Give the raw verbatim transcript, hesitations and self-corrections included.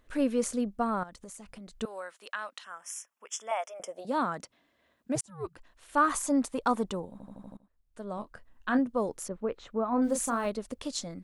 previously barred the second door of the outhouse, which led into the yard. Mister Rook fastened the other door, the lock and bolts of which were on the side of the kitchen,